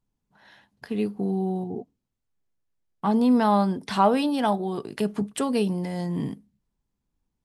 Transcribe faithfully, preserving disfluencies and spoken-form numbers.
그리고 아니면 다윈이라고 이게 북쪽에 있는